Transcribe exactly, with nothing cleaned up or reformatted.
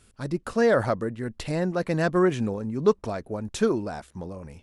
"I declare, Hubbard, you're tanned like an aboriginal, and you look like one, too," laughed Maloney.